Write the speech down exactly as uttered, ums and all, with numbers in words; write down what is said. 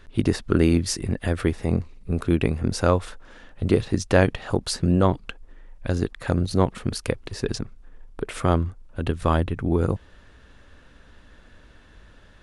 He disbelieves in everything, including himself, and yet his doubt helps him not, as it comes not from skepticism, but from a divided will.